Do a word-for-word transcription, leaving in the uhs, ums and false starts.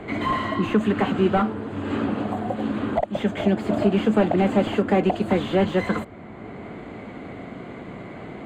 نشوف لك حبيبه، نشوفك شنو كتبتي لي. شوفوا البنات هاد الشوكه هادي كيفاش جات جات